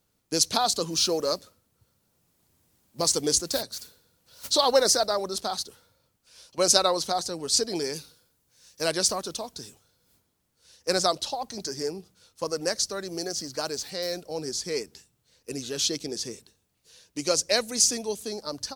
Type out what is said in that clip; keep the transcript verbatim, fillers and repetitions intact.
This pastor who showed up must have missed the text. So I went and sat down with this pastor. I went and sat down with this pastor, we're sitting there, and I just started to talk to him. And as I'm talking to him, for the next thirty minutes, he's got his hand on his head, and he's just shaking his head. Because every single thing I'm telling